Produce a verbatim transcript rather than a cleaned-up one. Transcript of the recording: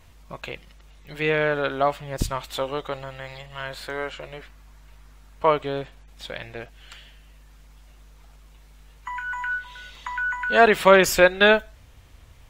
Okay, wir laufen jetzt noch zurück und dann denke ich mal, ist sogar schon die Folge zu Ende. Ja, die Folge ist zu Ende.